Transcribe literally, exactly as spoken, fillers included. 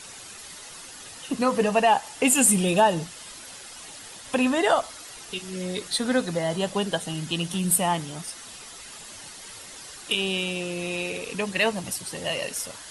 No, pero para, eso es ilegal. Primero, eh, yo creo que me daría cuenta si alguien tiene quince años. Eh, no creo que me suceda eso.